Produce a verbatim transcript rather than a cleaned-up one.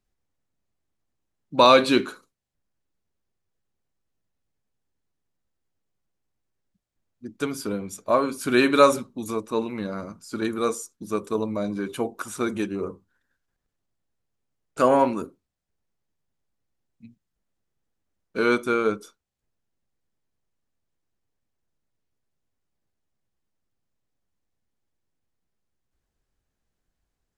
Bağcık. Bitti mi süremiz? Abi süreyi biraz uzatalım ya. Süreyi biraz uzatalım bence. Çok kısa geliyor. Tamamdır. Evet, evet.